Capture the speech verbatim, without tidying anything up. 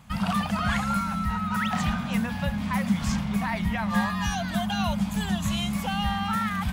今年的分开旅行不太一样哦。要拖到自行车。